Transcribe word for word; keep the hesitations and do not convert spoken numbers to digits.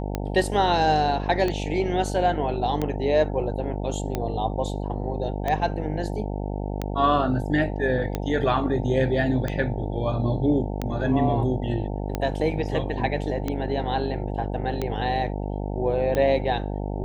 بتسمع حاجة لشيرين مثلا، ولا عمرو دياب، ولا تامر حسني، ولا عباسة حمودة، أي حد من الناس دي؟ اه انا سمعت كتير لعمرو دياب يعني، وبحبه، هو موهوب، مغني اه. موهوب يعني. انت هتلاقيك بتحب صوته. الحاجات القديمة دي يا معلم، بتاع تملي معاك وراجع